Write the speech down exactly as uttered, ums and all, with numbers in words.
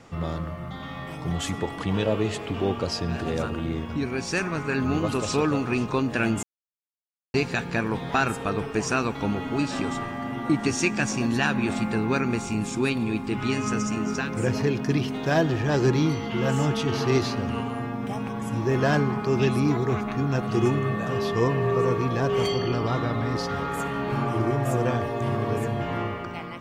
Mano, como si por primera vez tu boca se entreabriera. Y reservas del mundo solo un rincón tranquilo. Dejas caer los párpados pesados como juicios y te secas sin labios y te duermes sin sueño y te piensas sin sangre. Tras el cristal ya gris la noche cesa y del alto de libros que una trunca sombra dilata por la vaga mesa. Alguna habrá